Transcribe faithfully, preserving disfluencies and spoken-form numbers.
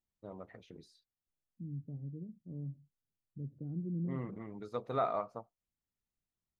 لا ما لحقش لسه. مم، صح كده اه. بس كان عنده نيمار امم ساعتها. أمم، بالظبط، لا اه صح.